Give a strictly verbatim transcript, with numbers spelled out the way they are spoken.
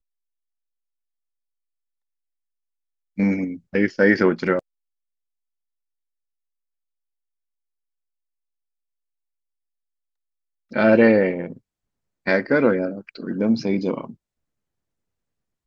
हम्म, सही सही सोच रहे हो। अरे हैकर हो यार, आप तो एकदम सही जवाब।